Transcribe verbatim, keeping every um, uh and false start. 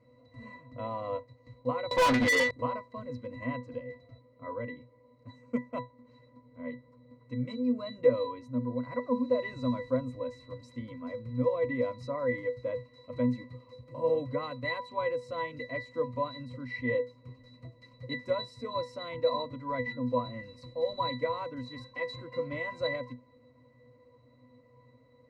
Uh, a lot of fun here. A lot of fun has been had today already. Alright. Diminuendo is number one. I don't know who that is on my friends list from Steam. I have no idea. I'm sorry if that offends you. Oh god, that's why it assigned extra buttons for shit. It does still assign to all the directional buttons. Oh my god, there's just extra commands I have to...